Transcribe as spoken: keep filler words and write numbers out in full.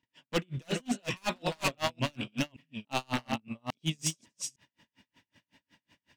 but he doesn't have a lot of money. Um, he's